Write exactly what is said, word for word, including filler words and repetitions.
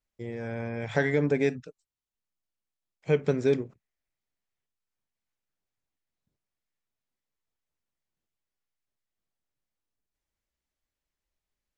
يعني حاجة جامدة جدا. بحب أنزله.